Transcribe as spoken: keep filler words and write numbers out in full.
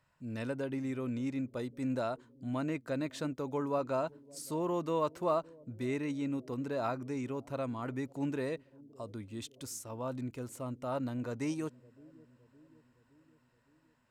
ನೆಲದಡಿಲಿರೋ ನೀರಿನ್ ಪೈಪಿಂದ ಮನೆಗ್ ಕನೆಕ್ಷನ್ ತಗೊಳ್ವಾಗ ಸೋರೋದೋ ಅಥ್ವಾ ಬೇರೆ ಏನೂ ತೊಂದ್ರೆ ಆಗ್ದೇ ಇರೋ ಥರ ಮಾಡ್ಬೇಕೂಂದ್ರೆ ಅದು ಎಷ್ಟ್ ಸವಾಲಿನ್ ಕೆಲ್ಸ ಅಂತ ನಂಗದೇ ಯೋಚ್ನೆ